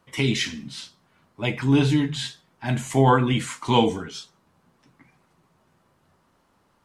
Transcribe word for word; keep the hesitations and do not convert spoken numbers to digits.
cetaceans, like lizards and four-leaf clovers.